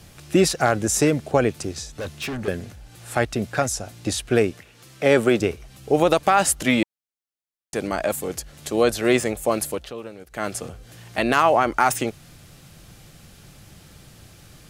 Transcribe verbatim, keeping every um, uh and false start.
These are the same qualities that children fighting cancer display every day. Over the past three years, I did my effort towards raising funds for children with cancer, and now I'm asking